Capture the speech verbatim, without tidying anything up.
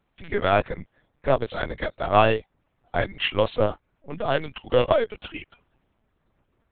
Die Gewerken gab es eine Gärtnerei, einen Schlosser und einen Druckereibetrieb.